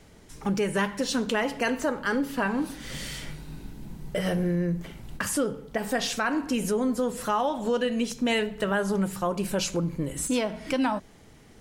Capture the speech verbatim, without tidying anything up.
Und der sagte schon gleich ganz am Anfang, ähm, ach so, da verschwand die so und so Frau, wurde nicht mehr, da war so eine Frau, die verschwunden ist. Ja, genau.